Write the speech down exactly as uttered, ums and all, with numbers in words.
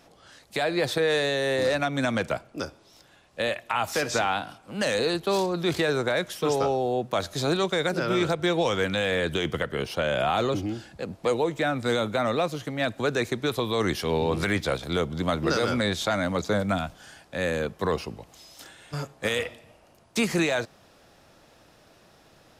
και άδειασε ένα μήνα μετά. Ναι. Ε, αυτά, ναι, το δύο χιλιάδες δεκαέξι το πας. Και σας λέω και κάτι ναι, που ναι. είχα πει εγώ, δεν ε, το είπε κάποιος ε, άλλος. Mm-hmm. ε, εγώ και αν δεν κάνω λάθος και μια κουβέντα είχε πει ο Θοδωρής, ο mm-hmm. Δρίτσας, λέω, επειδή μας μπερδεύουν ναι, ναι. σαν να είμαστε ένα ε, πρόσωπο. Ε, τι χρειάζεται.